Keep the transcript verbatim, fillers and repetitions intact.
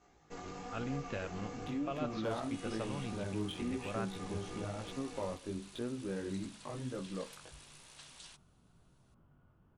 All'interno, il palazzo ospita saloni da luci decorati con stucco. The national park is still very undeveloped.